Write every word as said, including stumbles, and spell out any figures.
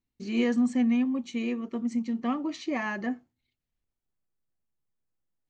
Dias, não sei nem o motivo, estou me sentindo tão angustiada.